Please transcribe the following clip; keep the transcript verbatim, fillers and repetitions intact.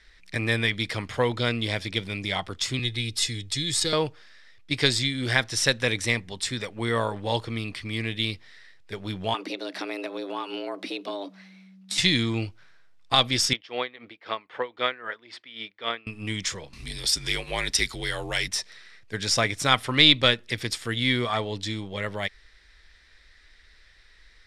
and then they become pro-gun, you have to give them the opportunity to do so, because you have to set that example too, that we are a welcoming community, that we want people to come in, that we want more people to obviously join and become pro-gun, or at least be gun neutral, you know, so they don't want to take away our rights. They're just like, it's not for me, but if it's for you, I will do whatever I